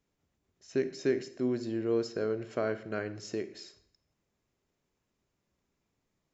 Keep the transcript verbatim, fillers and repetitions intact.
six six two zero seven five nine six